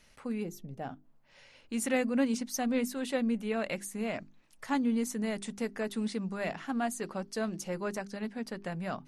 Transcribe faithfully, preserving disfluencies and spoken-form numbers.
포위했습니다. 이스라엘군은 이십삼 일 소셜미디어 X에 칸 유니스 내 주택가 중심부에 하마스 거점 제거 작전을 펼쳤다며